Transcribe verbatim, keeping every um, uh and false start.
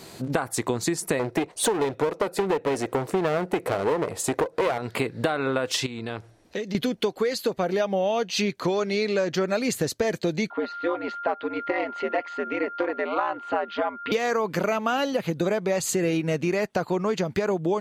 dazi consistenti sulle importazioni dai paesi confinanti, Canada e Messico, e anche dalla Cina. E di tutto questo parliamo oggi con il giornalista esperto di questioni statunitensi ed ex direttore dell'ANSA Giampiero Gramaglia, che dovrebbe essere in diretta con noi. Giampiero, buon